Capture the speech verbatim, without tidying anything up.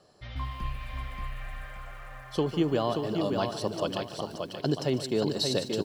So here we are in our Microsoft project, and the timescale is set to